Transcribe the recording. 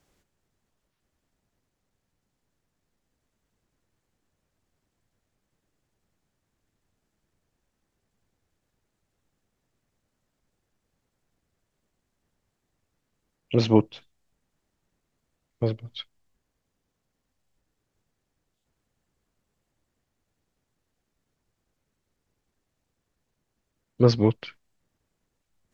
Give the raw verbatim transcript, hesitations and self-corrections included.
مظبوط. مظبوط. مظبوط.